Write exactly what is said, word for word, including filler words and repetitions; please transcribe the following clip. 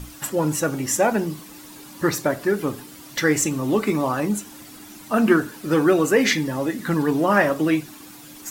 one seventy-seven perspective of tracing the looking lines, under the realization now that you can reliably